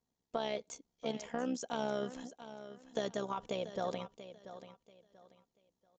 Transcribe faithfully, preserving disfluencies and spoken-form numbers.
But in terms of the dilapidated building,